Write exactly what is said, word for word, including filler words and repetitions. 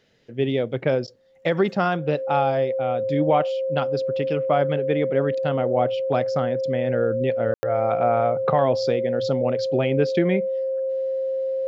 video, because every time that I uh, do watch, not this particular five-minute video, but every time I watch Black Science Man or, or uh, uh, Carl Sagan or someone explain this to me,